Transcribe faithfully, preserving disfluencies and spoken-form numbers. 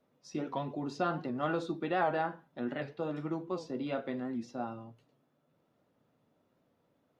Si el concursante no lo superara, el resto del grupo sería penalizado.